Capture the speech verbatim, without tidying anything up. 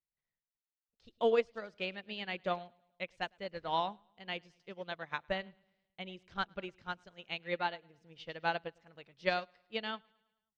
he always throws game at me, and I don't accept it at all, and I just, it will never happen. And he's, con- but he's constantly angry about it and gives me shit about it, but it's kind of like a joke, you know?